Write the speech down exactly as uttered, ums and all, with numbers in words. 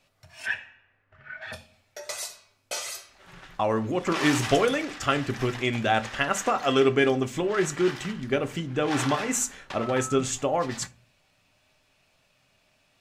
Our water is boiling, time to put in that pasta. A little bit on the floor is good too, you gotta feed those mice, otherwise they'll starve. It's